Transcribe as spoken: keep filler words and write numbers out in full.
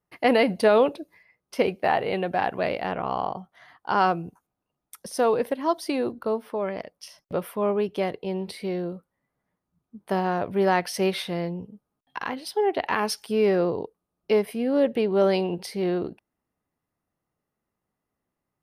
And I don't take that in a bad way at all. Um, so if it helps you, go for it. Before we get into the relaxation, I just wanted to ask you if you would be willing to